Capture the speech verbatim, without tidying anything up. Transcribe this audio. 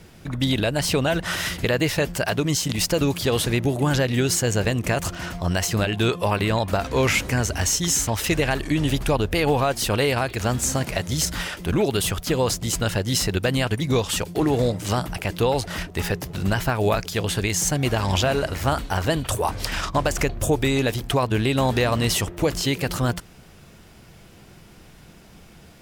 Rugby, la nationale et la défaite à domicile du Stadeau qui recevait Bourgoin-Jallieu seize à vingt-quatre. En National deux, Orléans bat Auch quinze à six. En Fédéral un, victoire de Peyrehorade sur l'Eyrac vingt-cinq à dix. De Lourdes sur Tyros dix-neuf à dix et de Bagnères de Bigorre sur Oloron vingt à quatorze. Défaite de Nafarrois qui recevait Saint-Médard-en-Jalles vingt à vingt-trois. En basket Pro B, la victoire de l'Élan Béarnais sur Poitiers quatre-vingt-treize.